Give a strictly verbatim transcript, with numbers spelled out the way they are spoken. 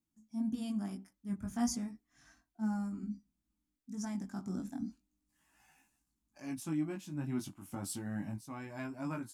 him being like their professor, um, designed a couple of them. And so you mentioned that he was a professor, and so I, I, I let it